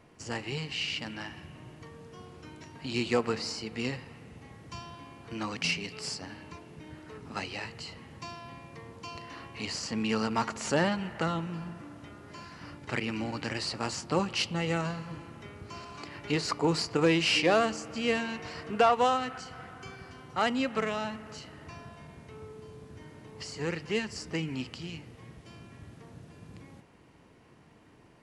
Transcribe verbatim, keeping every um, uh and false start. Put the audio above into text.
завещана, ее бы в себе научиться ваять. И с милым акцентом премудрость восточная, искусство и счастье давать, а не брать. Сердец тайники